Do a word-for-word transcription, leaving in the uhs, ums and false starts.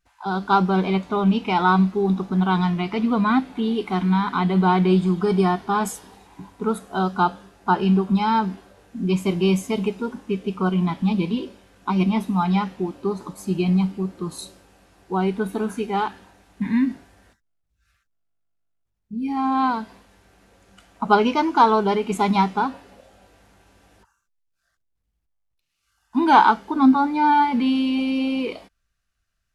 uh, kabel elektronik kayak lampu untuk penerangan mereka juga mati karena ada badai juga di atas. Terus uh, kapal induknya geser-geser gitu ke titik koordinatnya, jadi akhirnya semuanya putus, oksigennya putus. Wah, itu seru sih, Kak. Mm-mm. Iya, apalagi kan kalau dari kisah nyata. Enggak, aku nontonnya di